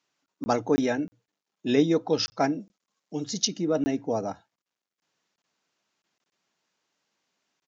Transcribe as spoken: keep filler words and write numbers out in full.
Balkoian, leiho-koskan, ontzi txiki bat nahikoa da.